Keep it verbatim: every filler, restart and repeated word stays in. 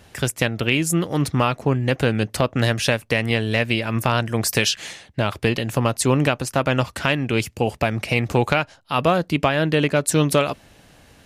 Christian Dresen und Marco Neppe mit Tottenham-Chef Daniel Levy am Verhandlungstisch. Nach Bild-Informationen gab es dabei noch keinen Durchbruch beim Kane-Poker, aber die Bayern-Delegation soll ab